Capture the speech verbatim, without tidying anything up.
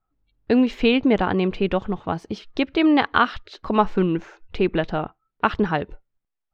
irgendwie fehlt mir da an dem Tee doch noch was. Ich gebe dem eine acht Komma fünf Teeblätter. acht Komma fünf.